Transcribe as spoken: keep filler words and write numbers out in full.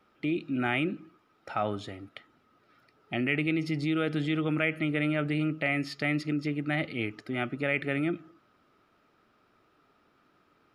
Nine thousand. Hundred के नीचे zero है तो जीरो को हम राइट नहीं करेंगे। अब देखेंगे टेंस, टेंस के नीचे कितना है एट, तो यहाँ पे क्या राइट करेंगे हम